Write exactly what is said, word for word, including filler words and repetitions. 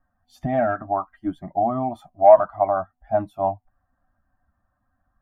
Stannard worked using oils, watercolor, pencil.